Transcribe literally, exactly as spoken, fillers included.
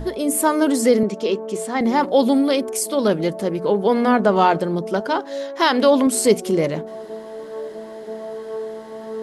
İnsanlar üzerindeki etkisi hani hem olumlu etkisi de olabilir tabii ki o- onlar da vardır mutlaka hem de olumsuz etkileri.